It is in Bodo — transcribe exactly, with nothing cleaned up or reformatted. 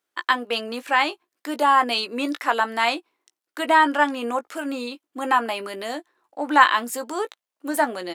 आं बेंकनिफ्राय गोदानै मिन्ट खालामनाय गोदान रांनि नटफोरनि मोनामनाय मोनो अब्ला आं जोबोद मोजां मोनो।